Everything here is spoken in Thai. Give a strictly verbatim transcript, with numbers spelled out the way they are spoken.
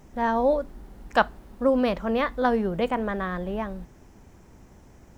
แล้วกับรูมเมทคนนี้เราอยู่ด้วยกันมานานหรือยัง